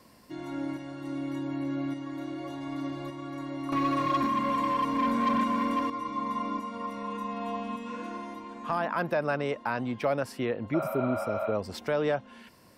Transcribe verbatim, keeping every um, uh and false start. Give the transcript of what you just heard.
Hi, I'm Dan Lenny, and you join us here in beautiful New South Wales, Australia.